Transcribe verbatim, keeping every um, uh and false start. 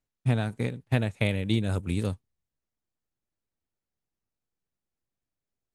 Hay là cái hay là hè này đi là hợp lý rồi.